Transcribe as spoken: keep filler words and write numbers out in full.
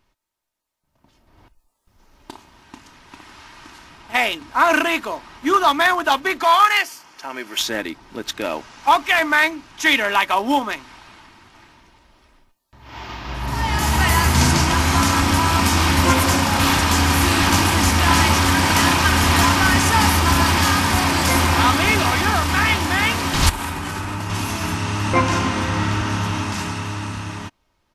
Hey, Enrico, you the man with the big cojones? Tommy Vercetti, let's go. Okay, man. Treat her like a woman.